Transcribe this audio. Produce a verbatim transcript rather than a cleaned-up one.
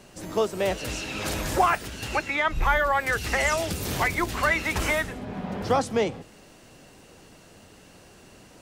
to close the Mantis. What? With the Empire on your tail? Are you crazy, kid? Trust me.